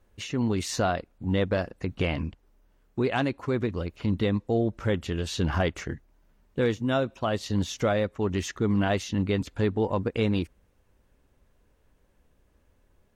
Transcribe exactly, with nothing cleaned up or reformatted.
we say never again. We unequivocally condemn all prejudice and hatred. There is no place in Australia for discrimination against people of any